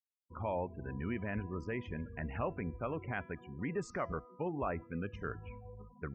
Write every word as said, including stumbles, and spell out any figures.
call to the new evangelization and helping fellow Catholics rediscover full life in the Church. The